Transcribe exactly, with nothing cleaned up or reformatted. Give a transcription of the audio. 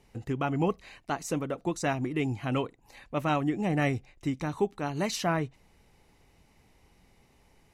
thứ ba mươi mốt tại Sân vận động quốc gia Mỹ Đình, Hà Nội. Và vào những ngày này thì ca khúc Let's Shine